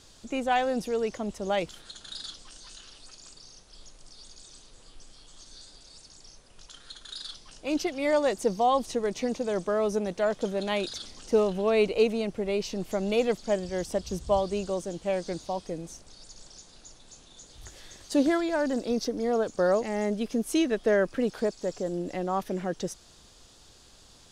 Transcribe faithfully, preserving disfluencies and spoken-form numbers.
These islands really come to life. Ancient murrelets evolved to return to their burrows in the dark of the night to avoid avian predation from native predators such as bald eagles and peregrine falcons. So here we are at an ancient murrelet burrow, and you can see that they're pretty cryptic and, and often hard to